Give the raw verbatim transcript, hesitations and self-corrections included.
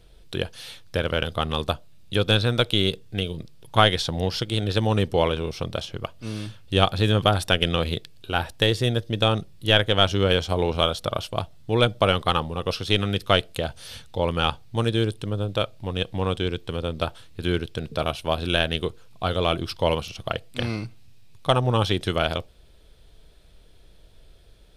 terveyden kannalta. Joten sen takia niin kuin kaikessa muussakin, niin se monipuolisuus on tässä hyvä. Mm. Ja sitten me päästäänkin noihin lähteisiin, että mitä on järkevää syödä, jos haluaa saada sitä rasvaa. Mun lemppari on kananmuna, koska siinä on niitä kaikkea kolmea monityydyttymätöntä, moni, monotyydyttymätöntä ja tyydyttynyttä rasvaa, silleen niin kuin aika lailla yksi kolmasosa kaikkea. Mm. Kananmuna on siitä hyvä ja helppo.